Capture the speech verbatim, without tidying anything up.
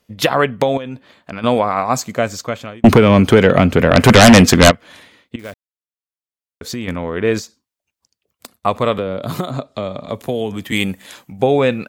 Jared Bowen. And I know I'll ask you guys this question. I'll even put it on Twitter, on Twitter, on Twitter and Instagram. You guys see, you know where it is. I'll put out a, a, a poll between Bowen